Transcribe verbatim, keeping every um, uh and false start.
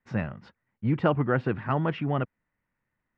sounds. You tell Progressive how much you want to